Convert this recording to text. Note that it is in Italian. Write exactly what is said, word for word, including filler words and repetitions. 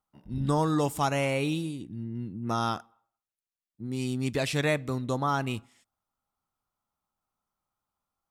non lo farei, ma mi, mi piacerebbe un domani